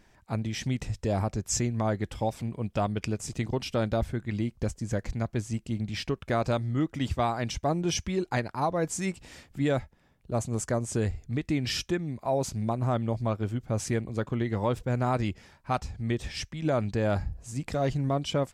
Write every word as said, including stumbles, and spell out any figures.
Andy Schmid, der hatte zehnmal getroffen und damit letztlich den Grundstein dafür gelegt, dass dieser knappe Sieg gegen die Stuttgarter möglich war. Ein spannendes Spiel, ein Arbeitssieg. Wir lassen das Ganze mit den Stimmen aus Mannheim nochmal Revue passieren. Unser Kollege Rolf Bernardi hat mit Spielern der siegreichen Mannschaft